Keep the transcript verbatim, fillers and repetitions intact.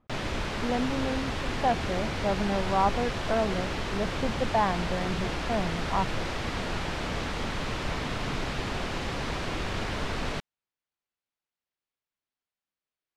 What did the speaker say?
Lindeman's successor, Governor Robert Ehrlich, lifted the ban during his term in office.